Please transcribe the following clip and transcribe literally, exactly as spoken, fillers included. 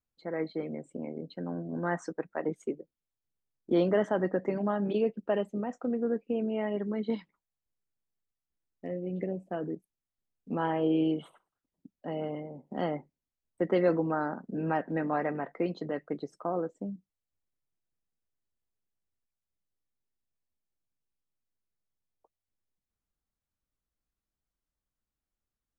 gente era gêmea, assim, a gente não, não é super parecida. E é engraçado que eu tenho uma amiga que parece mais comigo do que minha irmã gêmea. É engraçado isso. Mas, é, é. Você teve alguma ma- memória marcante da época de escola, assim?